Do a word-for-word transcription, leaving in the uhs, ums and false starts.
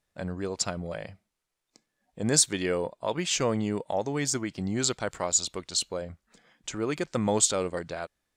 and real-time way. In this video, I'll be showing you all the ways that we can use a PyProcessBook display to really get the most out of our data.